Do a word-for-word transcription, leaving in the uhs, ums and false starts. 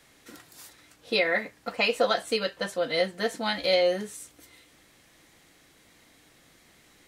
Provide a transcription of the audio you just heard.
here. Okay, so let's see what this one is. This one is